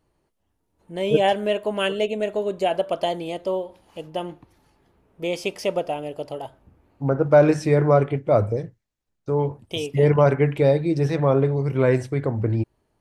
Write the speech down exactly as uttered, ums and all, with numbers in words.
नहीं यार, मेरे को मान ले कि मेरे को कुछ ज़्यादा पता नहीं है, तो एकदम बेसिक से बता मेरे को थोड़ा। मतलब पहले शेयर मार्केट पे आते हैं। तो ठीक है। शेयर मार्केट क्या है कि जैसे मान लो रिलायंस कोई कंपनी है,